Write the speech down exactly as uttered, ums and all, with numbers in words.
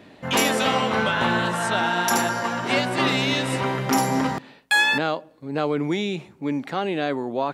Now, now when we, when Connie and I were walking